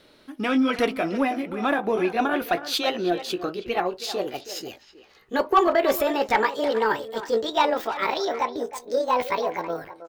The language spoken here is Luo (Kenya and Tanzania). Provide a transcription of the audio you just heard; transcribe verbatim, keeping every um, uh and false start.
Ne onyuol tarik ang'wen dwe mar aboro higa mar aluf achiel mia ochiko gi piero auchiel gachiel. Nokwongo bedo seneta ma Illinois e kind higa aluf ariyo gabich gi higa aluf ariyo gaboro.